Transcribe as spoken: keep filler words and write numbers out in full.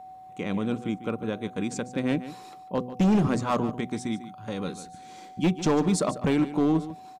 कि अमेजॉन फ्लिपकार्ट पर जाके खरीद सकते हैं और तीन हजार रुपए के सिर्फ है बस। ये चौबीस अप्रैल को